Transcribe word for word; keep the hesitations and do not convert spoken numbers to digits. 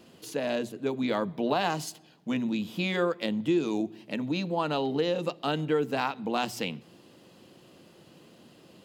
says that we are blessed when we hear and do, and we want to live under that blessing.